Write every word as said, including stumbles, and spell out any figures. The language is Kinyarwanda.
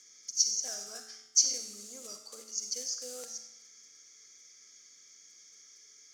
kizaba kiri mu nyubako zigezweho